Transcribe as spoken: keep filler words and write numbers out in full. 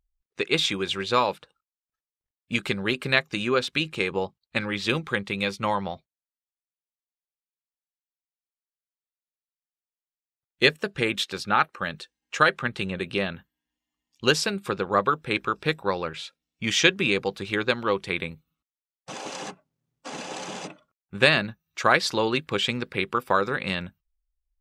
The issue is resolved. You can reconnect the U S B cable and resume printing as normal. If the page does not print, try printing it again. Listen for the rubber paper pick rollers. You should be able to hear them rotating. Then, try slowly pushing the paper farther in